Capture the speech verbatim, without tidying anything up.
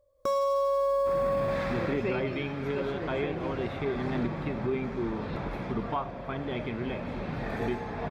Yesterday driving here, tired, all the shit, and then the kids going to to the park. Finally, I can relax a bit.